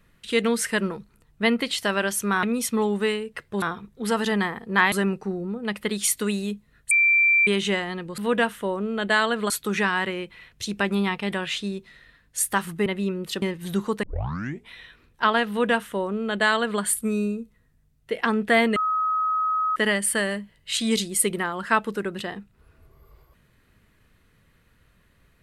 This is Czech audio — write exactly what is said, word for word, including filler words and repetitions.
Ještě jednou shrnu. Vantage Towers má nájemní smlouvy k uzavřené nájemkům, na kterých stojí věže nebo Vodafone, nadále vlastožáry, případně nějaké další stavby, nevím, třeba vzduchotek. Ale Vodafone nadále vlastní ty antény, které se šíří signál. Chápu to dobře?